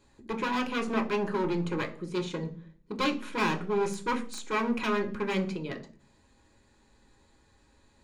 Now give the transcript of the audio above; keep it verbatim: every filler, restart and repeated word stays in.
The drag has not been called into requisition. The deep flood with a swift, strong current preventing it.